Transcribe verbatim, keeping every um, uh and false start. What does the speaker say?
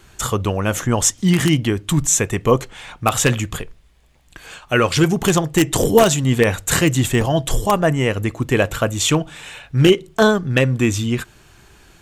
dont l'influence irrigue toute cette époque, Marcel Dupré. Alors, je vais vous présenter trois univers très différents, trois manières d'écouter la tradition, mais un même désir,